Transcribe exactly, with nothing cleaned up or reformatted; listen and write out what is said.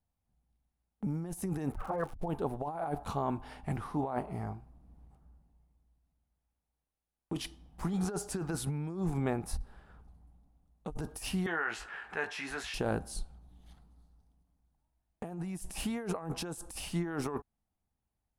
missing the entire point of why I've come and who I am. Which brings us to this movement of the tears that Jesus sheds. And these tears aren't just tears or